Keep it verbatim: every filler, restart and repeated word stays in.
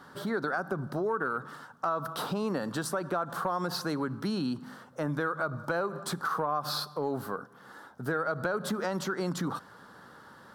here. They're at the border of Canaan, just like God promised they would be, and they're about to cross over. They're about to enter into